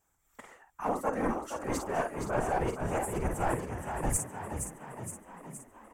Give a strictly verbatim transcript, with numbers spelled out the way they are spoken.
Außerdem spricht er in seiner jetzigen Zeit als